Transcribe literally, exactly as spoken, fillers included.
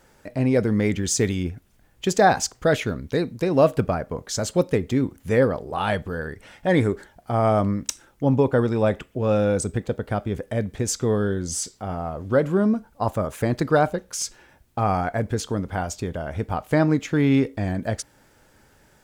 Any other major city, just ask, pressure them. They they love to buy books. That's what they do. They're a library. Anywho, um, one book I really liked was I picked up a copy of Ed Piskor's uh, Red Room off of Fantagraphics. Uh, Ed Piskor in the past, he had a Hip Hop Family Tree and X.